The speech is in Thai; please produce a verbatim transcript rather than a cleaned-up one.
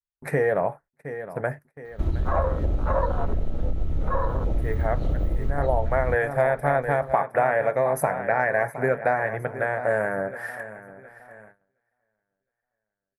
เคเหรอเคเหรอใช่ไหมเคเหรอไหมโอเคครับอันนี้น่าลองมากเลยถ้าถ้าถ้าปรับได้แล้วก็สั่งได้นะเลือกได้นี่มันน่าเออ